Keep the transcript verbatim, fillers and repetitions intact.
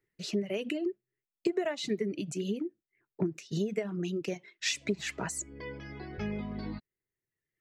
Regeln, überraschenden Ideen und jeder Menge Spielspaß.